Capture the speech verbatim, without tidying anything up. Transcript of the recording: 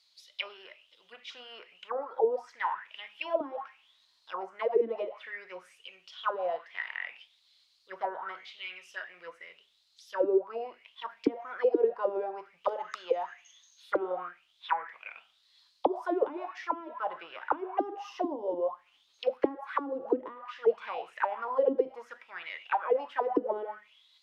a witchy bring or snark, and I feel like I was never going to get through this entire tag without mentioning a certain wizard. So we have definitely got to go with Butterbeer from Harry Potter. Also, I have tried Butterbeer. I'm not sure if that's how it would actually taste. I'm a little bit disappointed. I've only tried the one